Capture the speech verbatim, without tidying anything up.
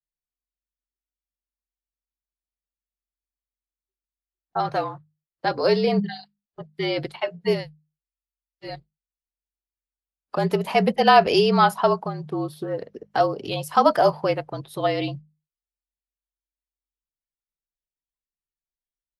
اه طبعا. طب قولي انت، كنت بتحب كنت بتحب تلعب ايه مع اصحابك كنتوا ص- او يعني اصحابك او اخواتك كنتوا صغيرين؟